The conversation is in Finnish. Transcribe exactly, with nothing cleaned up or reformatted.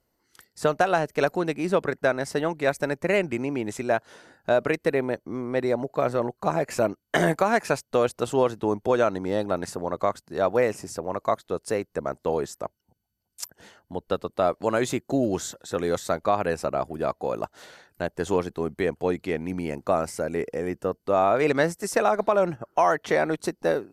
Se on tällä hetkellä kuitenkin Iso-Britanniassa jonkinasteinen trendinimi, sillä Britteiden median mukaan se on ollut kahdeksan, kahdeksantoista suosituin pojan nimi Englannissa vuonna kaksi, ja Walesissa vuonna kaksituhattaseitsemäntoista. Mutta tota, vuonna yhdeksänkymmentäkuusi se oli jossain kahdensadan hujakoilla näiden suosituimpien poikien nimien kanssa. Eli, eli tota, ilmeisesti siellä aika paljon Archeja nyt sitten